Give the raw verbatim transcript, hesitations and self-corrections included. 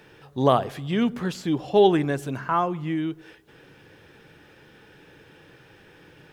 life. You pursue holiness in how you